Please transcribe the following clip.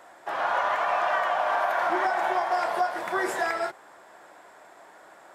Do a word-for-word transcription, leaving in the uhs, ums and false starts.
We gotta do a motherfucking freestyle.